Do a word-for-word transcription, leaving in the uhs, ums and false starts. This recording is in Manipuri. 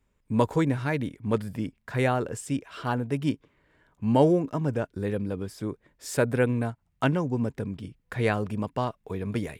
ꯃꯈꯣꯏꯅ ꯍꯥꯏꯔꯤ ꯃꯗꯨꯗꯤ ꯈꯌꯥꯜ ꯑꯁꯤ ꯍꯥꯟꯅꯗꯒꯤ ꯃꯑꯣꯡ ꯑꯃꯗ ꯂꯩꯔꯝꯂꯕꯁꯨ ꯁꯗ꯭ꯔꯪꯅ ꯑꯅꯧꯕ ꯃꯇꯝꯒꯤ ꯈꯌꯥꯜꯒꯤ ꯃꯄꯥ ꯑꯣꯏꯔꯝꯕ ꯌꯥꯏ꯫